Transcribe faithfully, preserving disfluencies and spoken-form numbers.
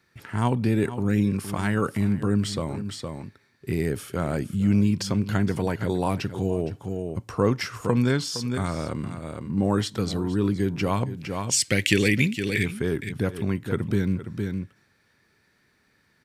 How did it rain fire and brimstone? If uh, you need some kind of a, like a logical approach from this, um, uh, Morris does a really good job speculating if it definitely could have been